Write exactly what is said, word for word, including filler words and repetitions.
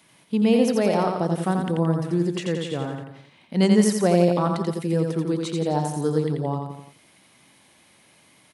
He made his way out by the front door and through the churchyard, and in this way onto the field through which he had asked Lily to walk.